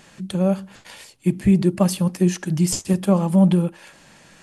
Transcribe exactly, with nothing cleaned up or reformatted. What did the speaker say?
heures et puis de patienter jusqu'à dix-sept heures avant de,